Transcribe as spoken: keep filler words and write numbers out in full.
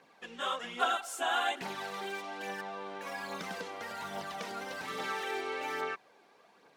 And on the upside.